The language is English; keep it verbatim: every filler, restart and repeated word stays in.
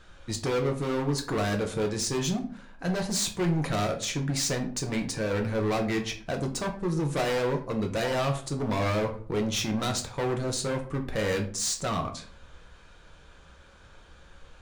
Miss d'Urberville was glad of her decision, and that a spring cart should be sent to meet her and her luggage at the top of the vale on the day after the morrow, when she must hold herself prepared to start.